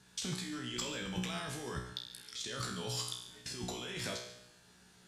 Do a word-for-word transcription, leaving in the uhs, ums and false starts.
structuur hier al helemaal klaar voor. Sterker nog, veel collega's